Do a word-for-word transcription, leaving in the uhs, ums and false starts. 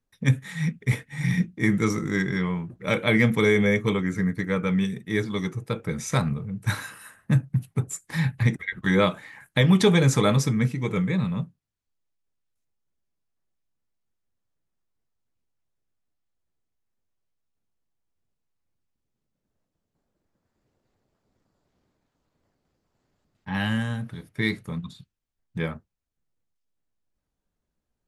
Entonces, eh, a- alguien por ahí me dijo lo que significa también, y es lo que tú estás pensando. Entonces, hay que tener cuidado. Hay muchos venezolanos en México también, ¿o no? Ah, perfecto. No sé. Ya.